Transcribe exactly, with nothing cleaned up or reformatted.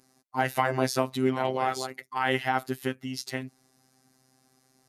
I find myself doing that a lot. Like, I have to fit these ten